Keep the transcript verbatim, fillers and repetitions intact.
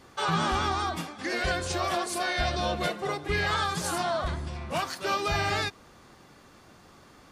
Вчора своє нове про